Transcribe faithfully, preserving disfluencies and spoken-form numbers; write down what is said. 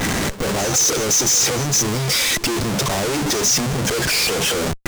Bereits Resistenzen gegen drei der sieben Wirkstoffe.